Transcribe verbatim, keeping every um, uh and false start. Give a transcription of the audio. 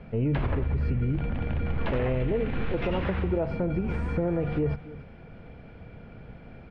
meio que eu consegui. É, eu tô na configuração de insana aqui, assim.